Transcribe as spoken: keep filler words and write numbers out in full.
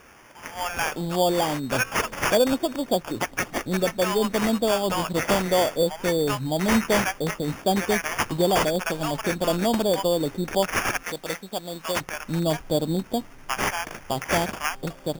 volando. volando. Pero nosotros aquí, independientemente, vamos disfrutando este momento, este instante, y yo le agradezco como siempre en nombre de todo el equipo que precisamente nos permita pasar este